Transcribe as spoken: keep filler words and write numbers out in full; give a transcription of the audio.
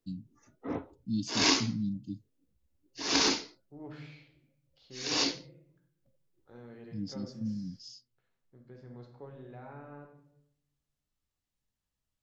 Y exactamente. Uf, ¿qué? A ver, Es eso entonces, mismo. empecemos con la